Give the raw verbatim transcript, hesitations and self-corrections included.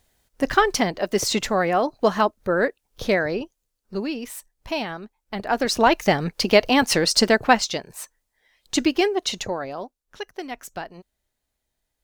The content of this tutorial will help Bert, Carrie, Luis, Pam, and others like them to get answers to their questions. To begin the tutorial, click the Next button.